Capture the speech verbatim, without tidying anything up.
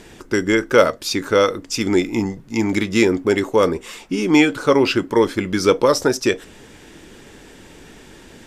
тэ гэ ка, психоактивный ингредиент марихуаны, и имеют хороший профиль безопасности.